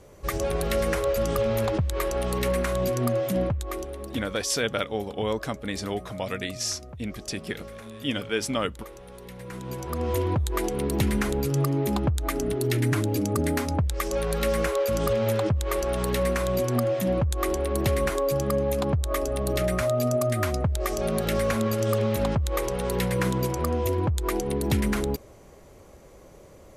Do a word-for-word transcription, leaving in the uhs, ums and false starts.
You know, they say about all the oil companies and all commodities in particular, you know, there's no...